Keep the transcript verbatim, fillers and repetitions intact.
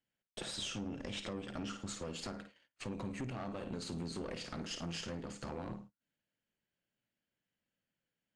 Das ist schon echt, glaube ich, anspruchsvoll. Ich sag, vom Computerarbeiten ist sowieso echt anstrengend auf Dauer.